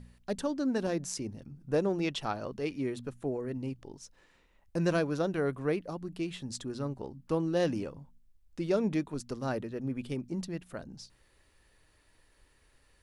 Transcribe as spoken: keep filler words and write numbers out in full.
I told him that I had seen him, then only a child, eight years before in Naples, and that I was under great obligations to his uncle, Don Lelio. The young duke was delighted, and we became intimate friends.